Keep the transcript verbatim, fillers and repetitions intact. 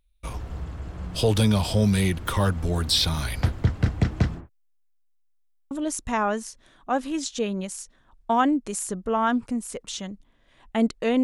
holding a homemade cardboard sign. Marvelous powers of his genius on this sublime conception and earn